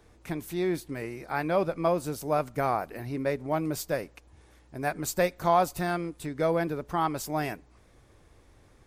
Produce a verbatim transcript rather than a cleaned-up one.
confused me. I know that Moses loved God, and he made one mistake, and that mistake caused him to go into the promised land.